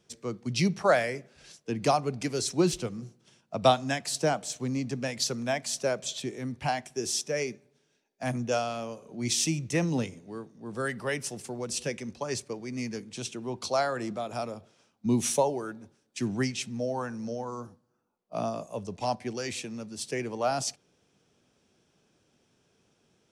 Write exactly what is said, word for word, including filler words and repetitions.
Facebook, would you pray that God would give us wisdom about next steps? We need to make some next steps to impact this state. And uh, we see dimly. We're, we're very grateful for what's taken place, but we need a, just a real clarity about how to move forward to reach more and more uh, of the population of the state of Alaska.